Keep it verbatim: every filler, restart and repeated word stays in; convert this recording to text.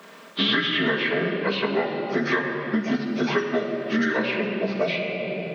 L'estimation, à savoir combien nous coûte concrètement l'immigration en France,